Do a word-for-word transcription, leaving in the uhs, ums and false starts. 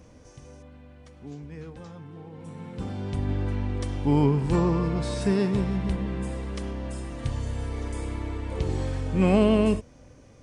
O meu amor por você nunca